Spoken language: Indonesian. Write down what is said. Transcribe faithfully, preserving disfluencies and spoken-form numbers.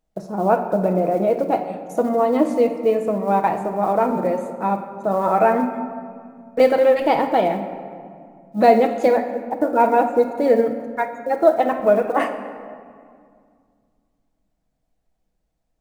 Pesawat ke bandaranya itu kayak semuanya safety semua, kayak semua orang dress up, semua orang literally kayak apa ya? Banyak cewek terutama safety dan kakinya tuh enak banget lah.